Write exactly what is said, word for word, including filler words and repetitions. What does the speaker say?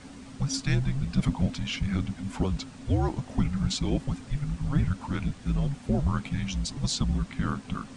Withstanding the difficulties she had to confront, Laura acquitted herself with even greater credit than on former occasions of a similar character.